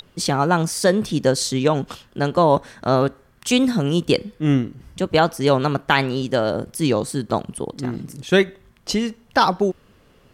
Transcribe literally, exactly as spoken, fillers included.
想要让身体的使用能够呃均衡一点，嗯，就不要只有那么单一的自由式动作这样子。嗯、所以其实大部